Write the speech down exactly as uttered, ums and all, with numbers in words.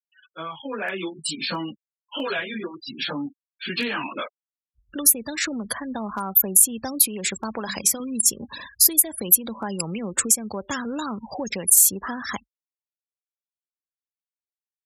呃，后来有几声，后来又有几声，是这样的。Lucy， 当时我们看到哈，斐济当局也是发布了海啸预警，所以在斐济的话，有没有出现过大浪或者其他海？